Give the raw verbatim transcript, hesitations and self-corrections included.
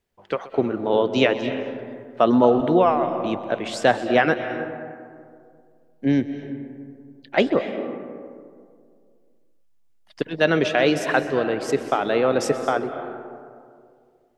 بتحكم المواضيع دي، فالموضوع بيبقى مش سهل يعني. امم ايوه. افترض انا مش عايز حد ولا يسف عليا ولا سف عليه.